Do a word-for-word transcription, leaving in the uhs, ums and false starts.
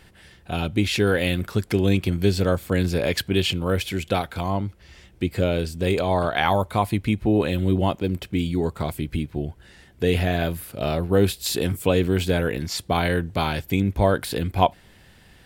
uh, be sure and click the link and visit our friends at expedition roasters dot com, because they are our coffee people and we want them to be your coffee people. They have uh, roasts and flavors that are inspired by theme parks and pop.